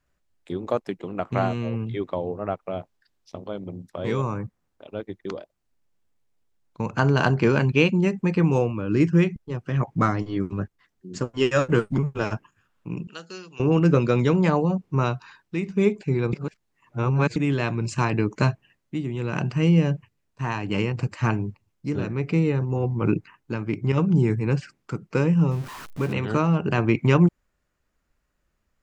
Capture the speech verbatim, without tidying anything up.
kiểu có tiêu chuẩn đặt ra, Ừm, yêu cầu nó đặt ra, xong rồi mình phải hiểu rồi. đó, kiểu kiểu vậy. Còn anh là anh kiểu anh ghét nhất mấy cái môn mà lý thuyết nha, phải học bài nhiều mà Ừ. sao nhớ được, nhưng là ừ, nó cứ mỗi môn nó gần gần giống nhau á, mà lý thuyết thì làm thôi ờ, mà khi đi làm mình xài được ta. Ví dụ như là anh thấy ờ, thà dạy anh thực hành, với lại Ừ. mấy cái ờ, môn mà làm việc nhóm nhiều thì nó thực tế hơn. Bên em Ừ. có làm việc nhóm